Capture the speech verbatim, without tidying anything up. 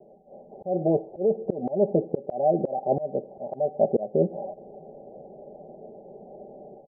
সর্বশ্রেষ্ঠ মানুষ হচ্ছে তারাই যারা আমাদের আমার সাথে আছেন